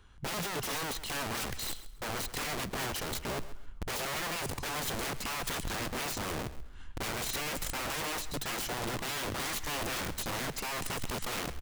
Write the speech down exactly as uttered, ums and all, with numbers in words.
Major James Q. Rex, who was David Manchester, was awarded the class of eighteen fifty recently and received from that institution a degree in Master of Arts in eighteen fifty-three.